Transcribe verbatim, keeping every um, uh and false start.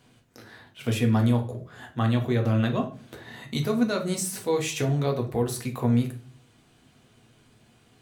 czy właściwie manioku, manioku jadalnego. I to wydawnictwo ściąga do Polski komik